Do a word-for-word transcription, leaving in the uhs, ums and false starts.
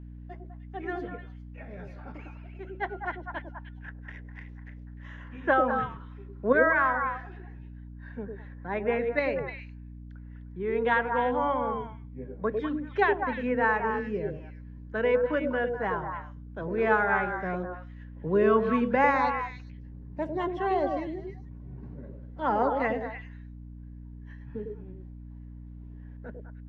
Ano? So, we're out. Like they say, you ain't got to go home, but you got to get out of here. So they putting us out. So we all right, though. We'll be back. That's not trash, is it? Oh, okay.